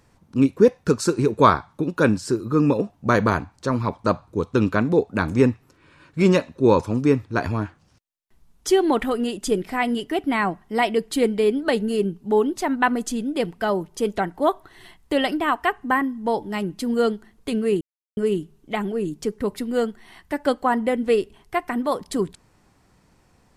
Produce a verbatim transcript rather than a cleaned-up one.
nghị quyết thực sự hiệu quả cũng cần sự gương mẫu, bài bản trong học tập của từng cán bộ đảng viên. Ghi nhận của phóng viên Lại Hoa. Chưa một hội nghị triển khai nghị quyết nào lại được truyền đến bảy nghìn bốn trăm ba mươi chín điểm cầu trên toàn quốc, từ lãnh đạo các ban, bộ, ngành trung ương, tỉnh ủy, ủy, đảng ủy trực thuộc trung ương, các cơ quan đơn vị, các cán bộ chủ